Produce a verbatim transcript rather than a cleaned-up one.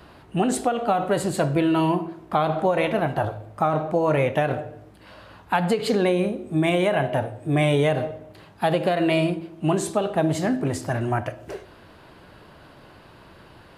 Municipal corporation సభ్యులను corporator అంటారు, corporator. అధ్యక్షుల్ని mayor అంటారు, మేయర్. అధికారిని మున్సిపల్ కమిషనర్ అని పిలుస్తారనమాట.